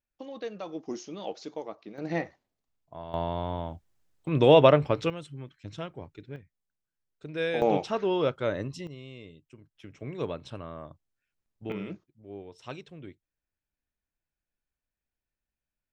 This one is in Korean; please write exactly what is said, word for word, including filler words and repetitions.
선호된다고 볼 수는 없을 것 같기는 해. 아, 그럼 너가 말한 관점에서 보면 또 괜찮을 것 같기도 해. 근데 또 어, 차도 약간 엔진이 좀 지금 종류가 많잖아. 뭐, 음, 뭐 사 기통도